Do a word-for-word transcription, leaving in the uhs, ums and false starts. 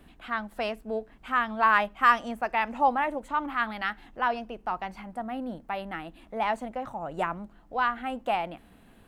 ทาง Facebook ทาง ไลน์ ทาง Instagram โทรมาได้ทุกช่องทางเลยนะเรายังติดต่อกันฉันจะไม่หนีไปไหนแล้วฉันก็ขอย้ำว่าให้แกเนี่ย